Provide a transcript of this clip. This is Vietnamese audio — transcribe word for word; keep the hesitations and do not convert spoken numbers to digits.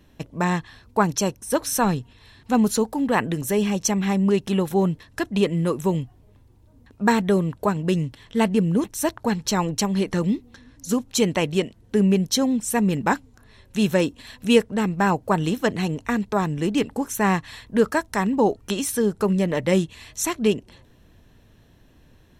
ba, Quảng Trạch, Dốc Sỏi và một số cung đoạn đường dây hai trăm hai mươi ki lô vôn cấp điện nội vùng. Ba Đồn, Quảng Bình là điểm nút rất quan trọng trong hệ thống, giúp truyền tải điện từ miền Trung ra miền Bắc. Vì vậy, việc đảm bảo quản lý vận hành an toàn lưới điện quốc gia được các cán bộ, kỹ sư, công nhân ở đây xác định